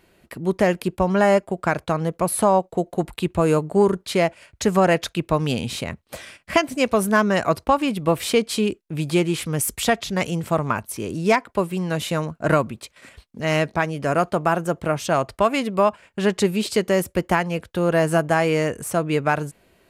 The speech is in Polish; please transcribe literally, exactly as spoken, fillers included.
butelki po mleku, kartony po soku, kubki po jogurcie czy woreczki po mięsie. Chętnie poznamy odpowiedź, bo w sieci widzieliśmy sprzeczne informacje. Jak powinno się robić? Pani Doroto, bardzo proszę o odpowiedź, bo rzeczywiście to jest pytanie, które zadaję sobie bardzo